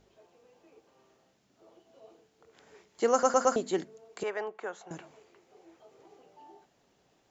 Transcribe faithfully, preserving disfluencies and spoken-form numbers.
телохранитель кевин костнер